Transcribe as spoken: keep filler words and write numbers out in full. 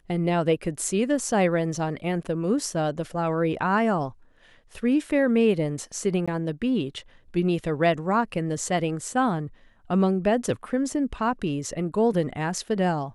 and now they could see the sirens on Anthemusa, the Flowery Isle. Three fair maidens sitting on the beach, beneath a red rock in the setting sun, among beds of crimson poppies and golden asphodel.